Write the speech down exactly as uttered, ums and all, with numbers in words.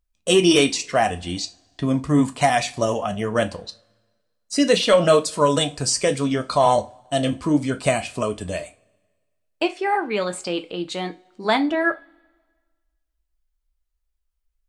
eighty-eight strategies to improve cash flow on your rentals. See the show notes for a link to schedule your call and improve your cash flow today. If you're a real estate agent, lender,